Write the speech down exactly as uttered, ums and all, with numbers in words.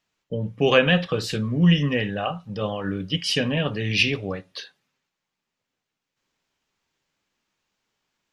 On pourrait mettre ce moulinet-là dans le dictionnaire des girouettes.